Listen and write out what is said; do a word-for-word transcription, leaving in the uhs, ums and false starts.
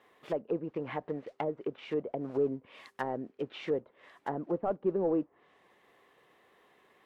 It's like everything happens as it should and when um, it should, um, without giving away